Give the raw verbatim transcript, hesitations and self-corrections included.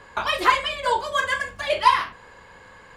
ไม่ใช่ไม่ดุก็วันนั้นมันติดอะ